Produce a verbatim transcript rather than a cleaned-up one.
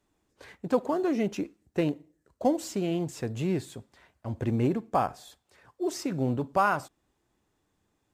Então, quando a gente tem consciência disso, é um primeiro passo. O segundo passo